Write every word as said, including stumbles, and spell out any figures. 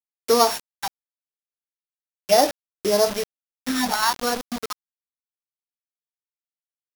يا رب يكونها معاك